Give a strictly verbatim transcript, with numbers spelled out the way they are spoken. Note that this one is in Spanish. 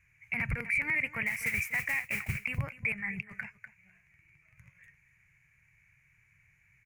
En la producción agrícola se destaca el cultivo de mandioca.